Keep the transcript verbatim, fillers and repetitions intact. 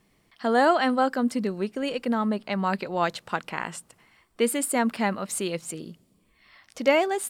Hello and welcome to the weekly Economic and Market Watch podcast. This is Sam Kem of C F C. Today, let's